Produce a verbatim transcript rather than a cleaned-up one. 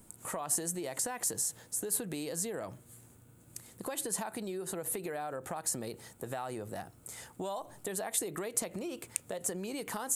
crosses the x-axis. So this would be a zero. The question is, how can you sort of figure out or approximate the value of that? Well, there's actually a great technique that's immediate concept.